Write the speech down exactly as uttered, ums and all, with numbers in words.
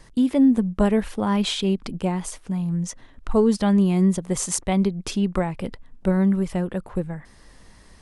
Even the butterfly-shaped gas flames posed on the ends of the suspended T-bracket burned without a quiver.